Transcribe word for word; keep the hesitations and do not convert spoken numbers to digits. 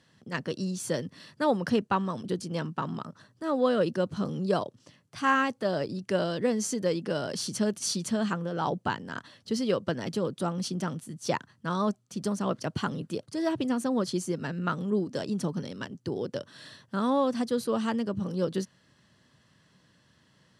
哪个医生，那我们可以帮忙我们就尽量帮忙。那我有一个朋友，他的一个认识的一个洗车洗车行的老板啊，就是有本来就有装心脏支架，然后体重稍微比较胖一点，就是他平常生活其实也蛮忙碌的，应酬可能也蛮多的。然后他就说他那个朋友就是